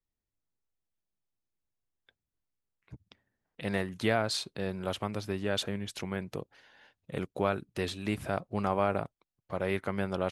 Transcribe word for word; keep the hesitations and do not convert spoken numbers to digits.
En el jazz, en las bandas de jazz hay un instrumento el cual desliza una vara para ir cambiando las